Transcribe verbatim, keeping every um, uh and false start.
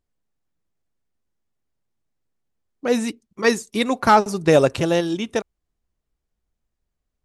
Mas, e- mas e no caso dela, que ela é literalmente